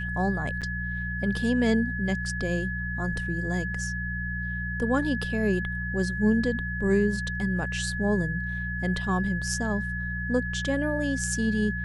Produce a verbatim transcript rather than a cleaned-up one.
all night, and came in next day on three legs. The one he carried was wounded, bruised, and much swollen, and Tom himself looked generally seedy